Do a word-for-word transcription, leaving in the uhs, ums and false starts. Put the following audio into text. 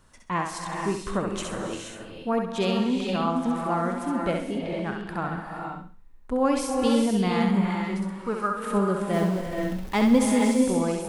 asked reproachfully why Jane and Charles and Florence and Bessie did not come. Boyce, being a man who had his quiver full of them, and Missus Boyce